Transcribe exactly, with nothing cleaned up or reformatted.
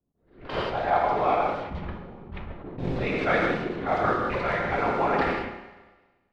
I have a lot of things I cover, and I, I don't want to